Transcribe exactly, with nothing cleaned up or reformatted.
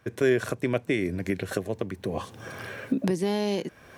את חתימתי, נגיד, לחברות הביטוח. וזה